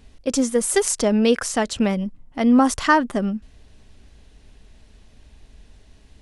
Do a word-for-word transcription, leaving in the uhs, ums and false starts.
It is the system makes such men and must have them.